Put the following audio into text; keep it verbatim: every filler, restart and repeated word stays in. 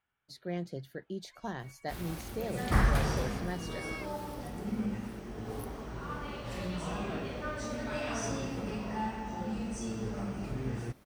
is granted for each class that meets daily for a full semester.